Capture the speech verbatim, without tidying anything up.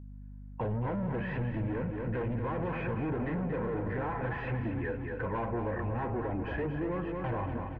El nom de Síria derivava segurament d'Abrojar Assíria, que va governar durant segles Aram.